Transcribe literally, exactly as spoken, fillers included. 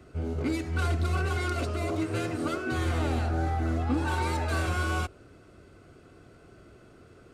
一体どれだけの人を犠牲にすんねん。